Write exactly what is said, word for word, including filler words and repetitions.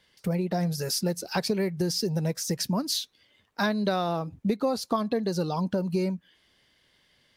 twenty times this. Let's accelerate this in the next six months. And uh, because content is a long-term game,